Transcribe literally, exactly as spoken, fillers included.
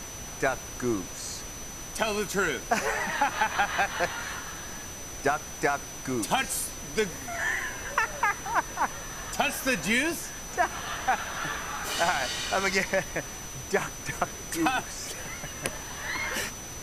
Duck goose. Tell the truth. Duck, duck, goose. Touch the... Touch the juice? All right, I'm again. Duck, duck, goose.